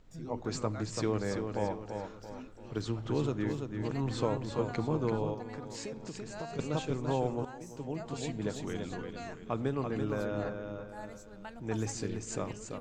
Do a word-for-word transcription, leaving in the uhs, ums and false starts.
ho questa ambizione un po' presuntuosa di, non lo so, in qualche modo sento che sta per nascere un nuovo movimento molto simile a quello, almeno nel, nell'essenza.